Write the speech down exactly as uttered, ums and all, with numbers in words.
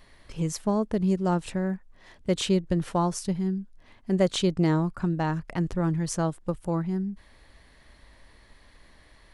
his fault that he loved her, that she had been false to him, and that she had now come back and thrown herself before him?